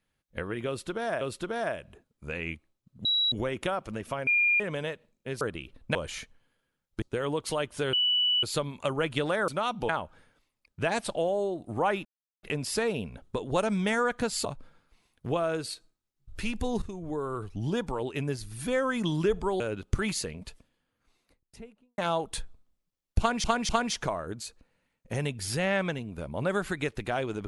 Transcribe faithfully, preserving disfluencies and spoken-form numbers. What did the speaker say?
Everybody goes to bed, goes to bed. They wake up and they find, wait a minute, it's pretty. Bush. There looks like there's some irregularity. Now, that's all right and sane. But what America saw was people who were liberal in this very liberal uh, precinct taking out punch, punch, punch cards and examining them. I'll never forget the guy with the